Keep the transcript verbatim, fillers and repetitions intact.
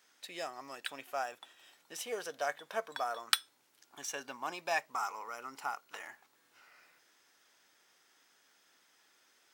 too young. I'm only twenty-five. This here is a Doctor Pepper bottle. It says the money back bottle right on top there.